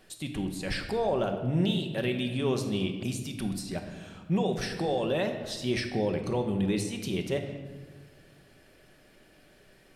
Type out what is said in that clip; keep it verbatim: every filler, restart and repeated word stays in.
Институция. Школа не религиозная институция. Но в школе, все школы, кроме университета,